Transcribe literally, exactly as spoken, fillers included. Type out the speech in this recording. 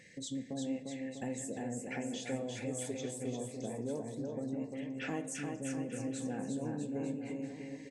حس میکنه از از پنج تا حسش اختلاف دریافت میکنه، حد میزنه، بهش معنا میده